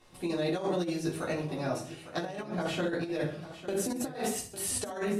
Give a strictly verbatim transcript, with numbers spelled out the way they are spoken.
and I don't really use it for anything else. And I don't have sugar either. But since I've started